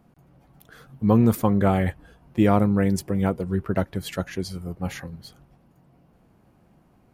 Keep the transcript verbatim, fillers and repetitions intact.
Among the fungi, the autumn rains bring out the reproductive structures of the mushrooms.